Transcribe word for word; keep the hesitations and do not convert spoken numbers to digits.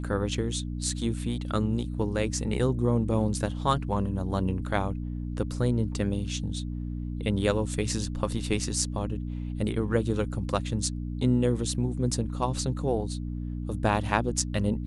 curvatures, skew feet, unequal legs, and ill-grown bones that haunt one in a London crowd, the plain intimations. In yellow faces, puffy faces spotted, and irregular complexions, in nervous movements and coughs and colds, of bad habits and in